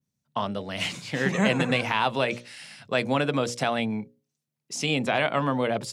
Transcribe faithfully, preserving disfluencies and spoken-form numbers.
on the lanyard. And then they have like like one of the most telling scenes. I don't, I don't remember what episode